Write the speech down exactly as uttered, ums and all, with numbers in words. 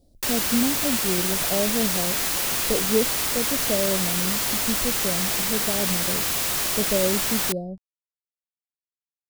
had not agreed with all her heart, but wished that the ceremony to keep the form of her godmother, the fairy Soussio.